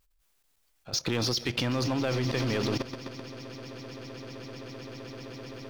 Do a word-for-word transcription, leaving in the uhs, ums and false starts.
As crianças pequenas não devem ter medo.